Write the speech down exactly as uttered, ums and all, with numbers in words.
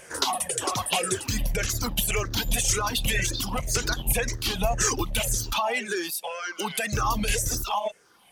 Hallo X Y, bitte schleich nicht. Du Rap sind Akzentkiller und das ist peinlich. Und dein Name ist es auch.